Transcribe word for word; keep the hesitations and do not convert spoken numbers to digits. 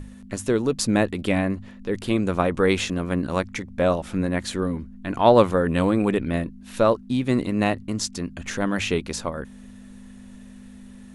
As their lips met again, there came the vibration of an electric bell from the next room, and Oliver, knowing what it meant, felt even in that instant a tremor shake his heart.